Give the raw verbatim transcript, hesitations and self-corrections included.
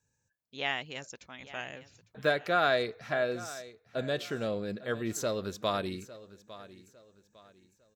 Yeah, he has a twenty-five. That guy has a metronome in every cell of his body.